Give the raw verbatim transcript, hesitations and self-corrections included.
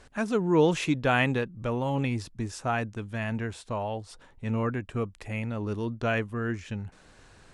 As a rule, she dined at Belloni's beside the Van der Staals in order to obtain a little diversion.